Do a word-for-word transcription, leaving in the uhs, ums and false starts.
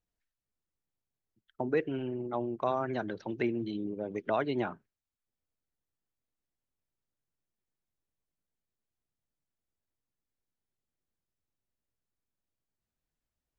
Không biết ông có nhận được thông tin gì về việc đó chưa nhở?